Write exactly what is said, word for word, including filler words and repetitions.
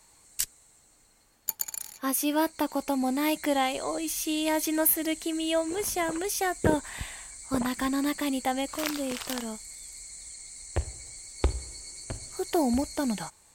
味わったこともないくらい美味しい味のする黄身をむしゃむしゃとお腹の中に溜め込んでいたら、ふと思ったのだ。